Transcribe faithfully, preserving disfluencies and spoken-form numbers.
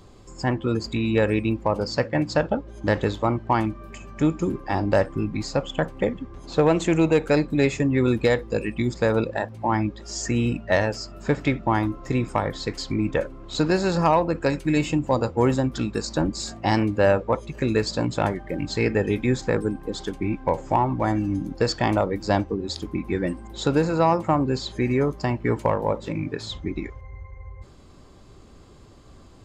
Central S T E R reading for the second setup, that is one point two two, and that will be subtracted. So once you do the calculation, you will get the reduced level at point C as fifty point three five six meter. So this is how the calculation for the horizontal distance and the vertical distance, or you can say the reduced level, is to be performed when this kind of example is to be given. So this is all from this video. Thank you for watching this video.